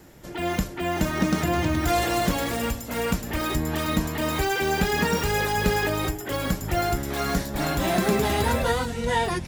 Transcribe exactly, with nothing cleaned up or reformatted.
I never met a love that I